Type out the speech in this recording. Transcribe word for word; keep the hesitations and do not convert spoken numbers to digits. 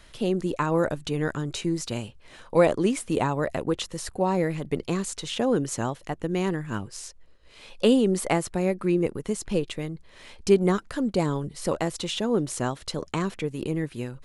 Came the hour of dinner on Tuesday, or at least the hour at which the squire had been asked to show himself at the manor house. Eames, as by agreement with his patron, did not come down so as to show himself till after the interview,